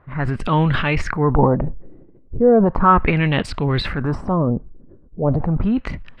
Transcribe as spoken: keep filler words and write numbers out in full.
It has its own high scoreboard. Here are the top internet scores for this song. Want to compete?